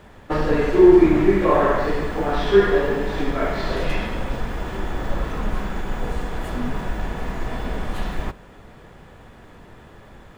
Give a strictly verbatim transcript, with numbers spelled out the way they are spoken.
They will be redirected by street level to back station.